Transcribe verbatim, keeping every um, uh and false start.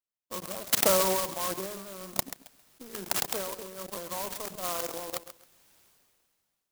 So uh, Morgan um, is still ill and also died while